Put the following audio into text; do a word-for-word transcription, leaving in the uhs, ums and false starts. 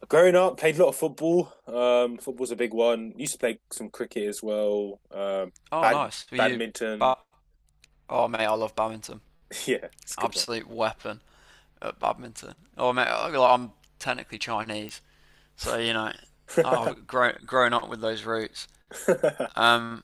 Growing up, played a lot of football. Um, football's a big one. Used to play some cricket as well. Um, Oh, bad, nice. Were you badminton. ba Oh, mate, I love badminton. Yeah, it's a good one. Absolute weapon at badminton. Oh, mate, I- like, I'm technically Chinese, so you know, I've grown grown up with those roots. Um,